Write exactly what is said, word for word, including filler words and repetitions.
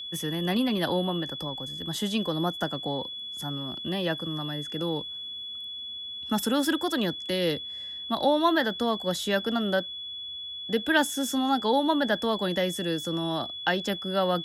ですよね。何々な大豆田十和子って、まあ、主人公の松たか子さんのね役の名前ですけど、まあそれをすることによって、まあ、大豆田十和子が主役なんだで、プラスそのなんか大豆田十和子に対するその愛着が湧